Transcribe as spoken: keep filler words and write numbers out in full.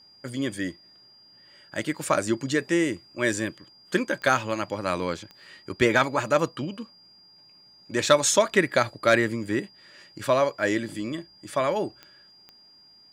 eu vinha ver. Aí o que, que eu fazia? Eu podia ter, um exemplo, trinta carros lá na porta da loja. Eu pegava, guardava tudo, deixava só aquele carro que o cara ia vir ver, e falava, aí ele vinha e falava, ô,